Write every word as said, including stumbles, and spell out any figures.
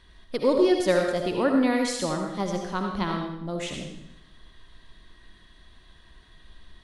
It will be observed that the ordinary storm has a compound motion.